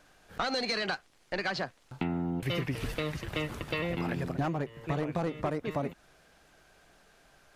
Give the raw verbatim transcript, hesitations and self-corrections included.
അതൊന്നും എനിക്കറിയണ്ട. എന്റെ കാശ ഞാൻ പറയും പറയും പറയും പറയും